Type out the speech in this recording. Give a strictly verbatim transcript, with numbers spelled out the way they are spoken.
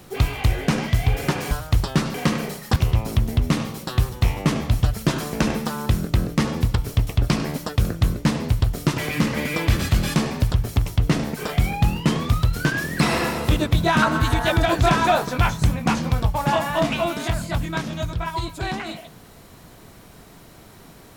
Depuis Gare, au dix-huitième boulevard, je marche sous les marches comme un enfant là. Oh oh oh, je suis du match, je ne veux pas rentrer.